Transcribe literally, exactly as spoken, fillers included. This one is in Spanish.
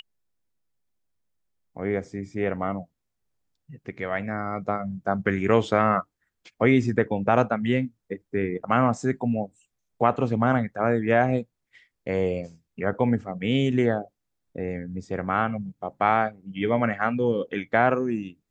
Oiga, sí, sí, hermano. Este, qué vaina tan, tan peligrosa. Oye, y si te contara también, este, hermano, hace como cuatro semanas que estaba de viaje, eh, iba con mi familia, eh, mis hermanos, mi papá, y yo iba manejando el carro